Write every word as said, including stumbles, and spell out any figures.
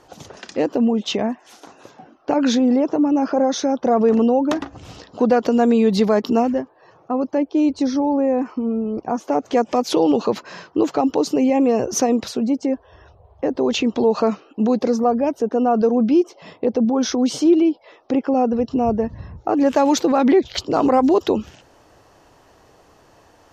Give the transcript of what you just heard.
Это мульча. Также и летом она хороша, травы много, куда-то нам ее девать надо. А вот такие тяжелые остатки от подсолнухов, ну, в компостной яме, сами посудите, это очень плохо. Будет разлагаться, это надо рубить, это больше усилий прикладывать надо. А для того, чтобы облегчить нам работу,